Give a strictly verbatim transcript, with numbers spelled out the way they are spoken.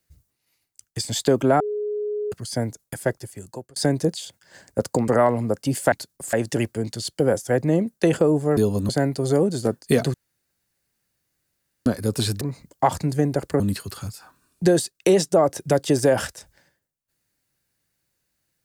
is een stuk lager procent effective field goal percentage. Dat komt vooral omdat die vijf drie punten per wedstrijd neemt tegenover procent of zo. Dus dat ja. doet... Nee, dat is het achtentwintig procent niet goed gaat. Dus is dat dat je zegt